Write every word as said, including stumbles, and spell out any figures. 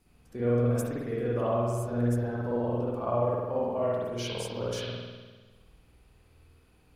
Theo domesticated dogs is an example of the power of artificial selection.